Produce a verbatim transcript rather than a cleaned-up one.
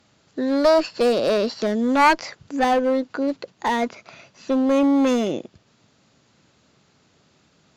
Lucy is not very good at swimming.